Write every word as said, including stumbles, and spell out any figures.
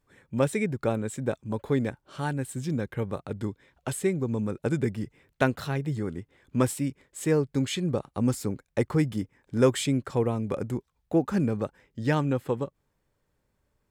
ꯃꯁꯤꯒꯤ ꯗꯨꯀꯥꯟ ꯑꯁꯤꯗ ꯃꯈꯣꯏꯅ ꯍꯥꯟꯅ ꯁꯤꯖꯤꯟꯅꯈ꯭ꯔꯕ ꯑꯗꯨ ꯑꯁꯦꯡꯕ ꯃꯃꯜ ꯑꯗꯨꯗꯒꯤ ꯇꯪꯈꯥꯏꯗ ꯌꯣꯜꯂꯤ꯫ ꯃꯁꯤ ꯁꯦꯜ ꯇꯨꯡꯁꯤꯟꯕ ꯑꯃꯁꯨꯡ ꯑꯩꯈꯣꯏꯒꯤ ꯂꯧꯁꯤꯡ ꯈꯧꯔꯥꯡꯕ ꯑꯗꯨ ꯀꯣꯛꯍꯟꯅꯕ ꯌꯥꯝꯅ ꯐꯕ